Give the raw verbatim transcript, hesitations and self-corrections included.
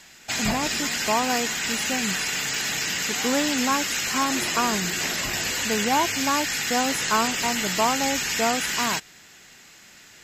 The magic forest descends. The green light comes on. The red light goes on and the bollard goes up.